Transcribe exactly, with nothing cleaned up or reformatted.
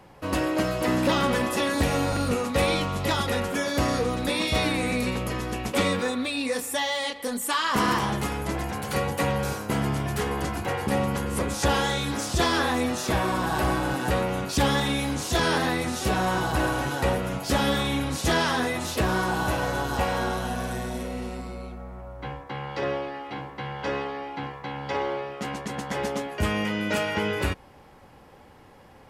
Coming to me, coming through me, giving me a second sight. So shine, shine, shine, shine, shine, shine, shine, shine,